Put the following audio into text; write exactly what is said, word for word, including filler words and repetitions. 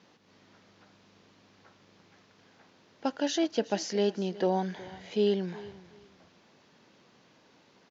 покажите последний дон фильм